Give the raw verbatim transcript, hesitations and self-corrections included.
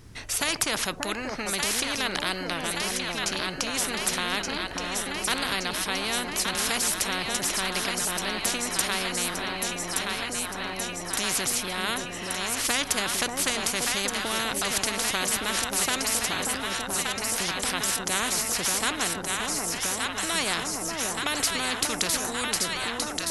Seid ihr verbunden mit vielen anderen, die an diesen Tagen an einer Feier zum Festtag des heiligen Valentin teilnehmen. Dieses Jahr fällt der vierzehnte Februar auf den Fasnacht-Samstag. Wie passt das zusammen? Naja, manchmal tut es gut,